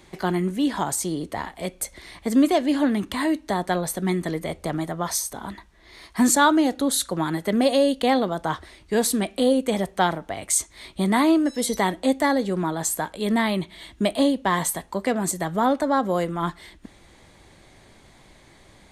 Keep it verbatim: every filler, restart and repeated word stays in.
ekainen viha siitä, että, että miten vihollinen käyttää tällaista mentaliteettia meitä vastaan. Hän saa meidät uskomaan, että me ei kelvata, jos me ei tehdä tarpeeksi. Ja näin me pysytään etäällä Jumalasta ja näin me ei päästä kokemaan sitä valtavaa voimaa,